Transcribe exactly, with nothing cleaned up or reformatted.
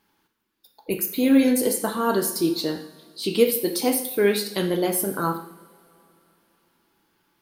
Experience is the hardest teacher. She gives the test first and the lesson after.